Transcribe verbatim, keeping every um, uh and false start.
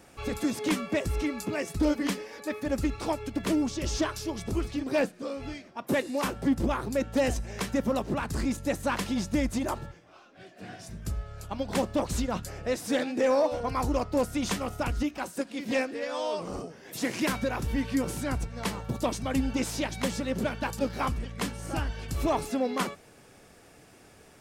C'est tout ce qui me baisse, qui me blesse de vie. L'effet de vie trente de bouger, chaque jour je brûle ce qu'il me reste de vie. Appelle-moi le but par mes tests, développe la tristesse à qui je dédie la... À mon gros toxina, S N D O. En ma roulotte aussi, je suis nostalgique à ceux qui viennent des hauts. J'ai rien de la figure sainte, pourtant je m'allume des cierges, mais j'ai les pleins dates de grammes. Force mon mat.